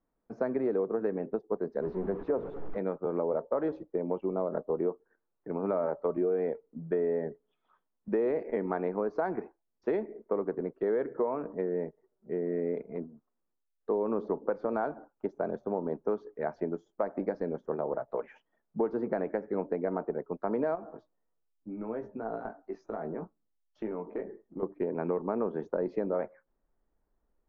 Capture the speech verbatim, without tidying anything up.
sangre y de otros elementos potenciales infecciosos. En nuestros laboratorios, si tenemos un laboratorio, tenemos un laboratorio de, de, de eh, manejo de sangre, ¿sí? Todo lo que tiene que ver con eh, eh, todo nuestro personal que está en estos momentos eh, haciendo sus prácticas en nuestros laboratorios. Bolsas y canecas que contengan material contaminado, pues no es nada extraño, sino que lo que la norma nos está diciendo, a ver,